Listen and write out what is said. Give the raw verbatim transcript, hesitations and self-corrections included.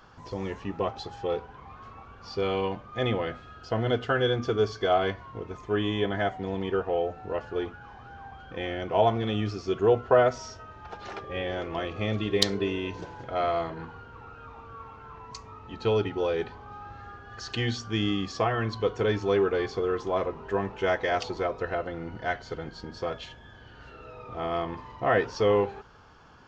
It's only a few bucks a foot. So anyway, so I'm going to turn it into this guy with a three and a half millimeter hole, roughly. And all I'm going to use is the drill press and my handy dandy um, utility blade. Excuse the sirens, but today's Labor Day, so there's a lot of drunk jackasses out there having accidents and such. Um, Alright, so